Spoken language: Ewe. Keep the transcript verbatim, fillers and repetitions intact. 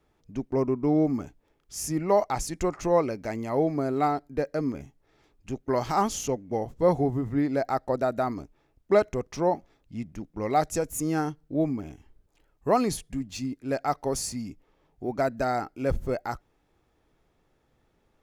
dukplɔɖoɖowo me si lɔ asitrɔtrɔ le ganyawo me la ɖe eme. Dukplɔha sɔgbɔ ƒe hoʋiʋli le akɔdada me kple tɔtrɔ yi dukplɔla tiatiawo me. Rawlings ɖu dzi le akɔ si wògada le ƒe